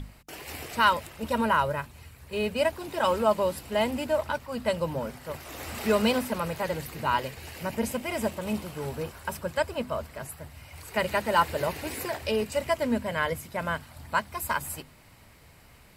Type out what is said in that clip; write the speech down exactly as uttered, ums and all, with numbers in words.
Ciao, mi chiamo Laura e vi racconterò un luogo splendido a cui tengo molto. Più o meno siamo a metà dello stivale, ma per sapere esattamente dove, ascoltate i miei podcast. Scaricate l'app L'Office e cercate il mio canale, si chiama Pacca Sassi.